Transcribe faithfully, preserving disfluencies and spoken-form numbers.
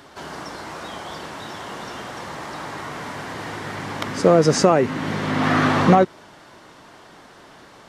So as I say, no